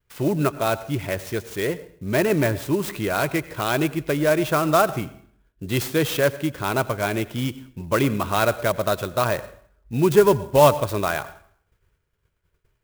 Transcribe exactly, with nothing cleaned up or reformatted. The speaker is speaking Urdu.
فوڈ نقاد کی حیثیت سے میں نے محسوس کیا کہ کھانے کی تیاری شاندار تھی، جس سے شیف کی کھانا پکانے کی بڑی مہارت کا پتہ چلتا ہے۔ مجھے وہ بہت پسند آیا۔